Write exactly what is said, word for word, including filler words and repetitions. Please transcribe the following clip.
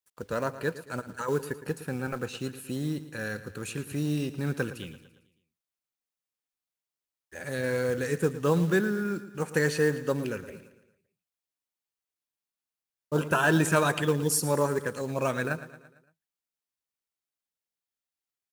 كنت بلعب كتف. انا متعود في الكتف ان انا بشيل فيه آه كنت بشيل فيه اتنين وتلاتين. آه لقيت الدمبل، رحت جاي شايل الدمبل اربعين. قلت اعلي سبعة كيلو ونص مره واحده، كانت اول مره اعملها.